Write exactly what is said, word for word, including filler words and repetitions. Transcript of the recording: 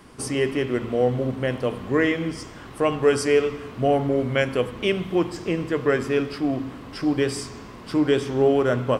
associated with more movement of grains from Brazil, more movement of inputs into Brazil through through this through this road and